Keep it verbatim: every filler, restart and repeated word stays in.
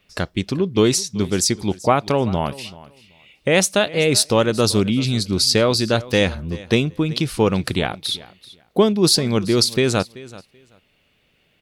capítulo dois, do versículo quatro ao nove. Esta é a história das origens dos céus e da terra, no tempo em que foram criados. Quando o Senhor Deus fez a